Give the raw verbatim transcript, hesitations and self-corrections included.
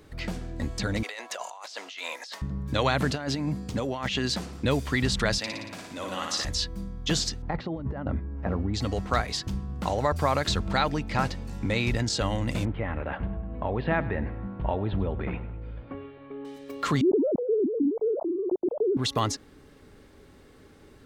and turning it into awesome jeans. No advertising, no washes, no pre-distressing, no nonsense. Just excellent denim at a reasonable price. All of our products are proudly cut, made, and sewn in Canada. Always have been, always will be. Create response.